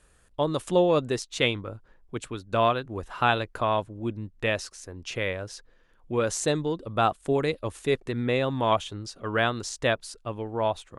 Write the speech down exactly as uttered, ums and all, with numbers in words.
On the floor of this chamber, which was dotted with highly carved wooden desks and chairs, were assembled about forty or fifty male Martians around the steps of a rostrum.